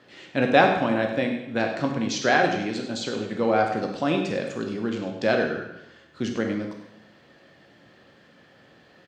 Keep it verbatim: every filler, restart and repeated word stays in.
And at that point, I think that company's strategy isn't necessarily to go after the plaintiff or the original debtor who's bringing the